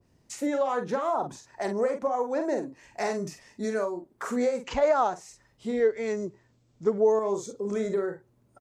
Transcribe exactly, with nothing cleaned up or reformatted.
steal our jobs and rape our women and, you know, create chaos here in the world's leader